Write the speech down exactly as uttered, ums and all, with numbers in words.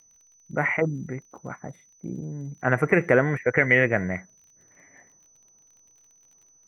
بحبك وحشتيني، انا فاكر الكلام مش فاكر مين اللي غناه.